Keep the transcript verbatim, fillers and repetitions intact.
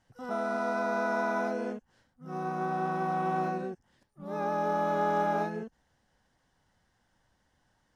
al, al, al.